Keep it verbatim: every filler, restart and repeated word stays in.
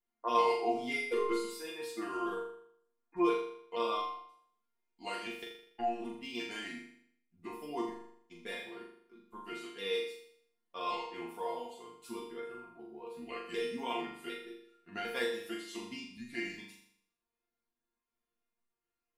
Uh, oh yeah, there's some Sinister put uh like on D N A before he came back, like Professor X, uh, and Frost, or two of them, I can't remember what it was. He was like, yeah, you are infected. As a matter of fact, the infected so deep you can't even